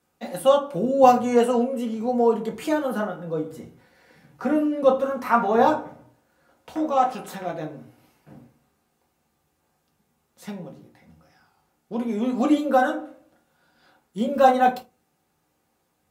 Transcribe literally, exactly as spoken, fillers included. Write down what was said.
해서 보호하기 위해서 움직이고 뭐 이렇게 피하는 사는 거 있지. 그런 것들은 다 뭐야? 토가 주체가 된 생물이 되는 거야. 우리, 우리 인간은 인간이나